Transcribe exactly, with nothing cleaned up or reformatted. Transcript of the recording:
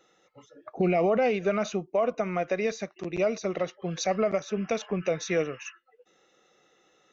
Col·labora i dóna suport en matèries sectorials al responsable d'assumptes contenciosos.